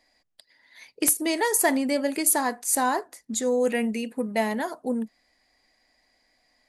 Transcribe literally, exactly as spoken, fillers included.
इसमें ना सनी देओल के साथ साथ जो रणदीप हुड्डा है ना, उन